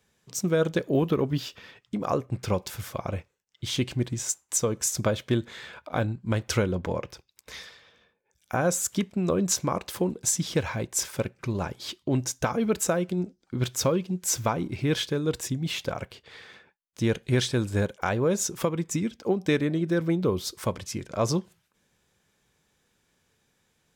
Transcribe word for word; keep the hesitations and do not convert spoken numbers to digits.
nutzen werde oder ob ich im alten Trott verfahre. Ich schicke mir dieses Zeugs zum Beispiel an mein Trello-Board. Es gibt einen neuen Smartphone-Sicherheitsvergleich und da überzeugen, überzeugen zwei Hersteller ziemlich stark. Der Hersteller, der iOS fabriziert und derjenige, der Windows fabriziert. Also